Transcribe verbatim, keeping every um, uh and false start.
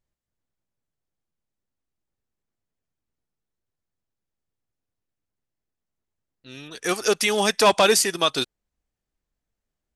Hum, eu, eu tinha um ritual parecido, Matheus.